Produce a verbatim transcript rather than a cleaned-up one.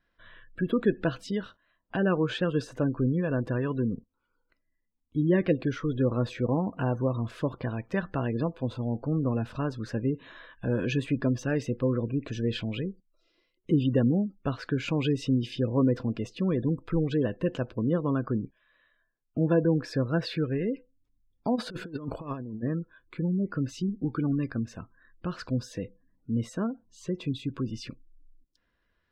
plutôt que de partir à la recherche de cet inconnu à l'intérieur de nous. Il y a quelque chose de rassurant à avoir un fort caractère, par exemple, on se rend compte dans la phrase, vous savez, euh, « je suis comme ça et c'est pas aujourd'hui que je vais changer ». Évidemment, parce que changer signifie remettre en question et donc plonger la tête la première dans l'inconnu. On va donc se rassurer en se faisant croire à nous-mêmes que l'on est comme ci ou que l'on est comme ça, parce qu'on sait. Mais ça, c'est une supposition.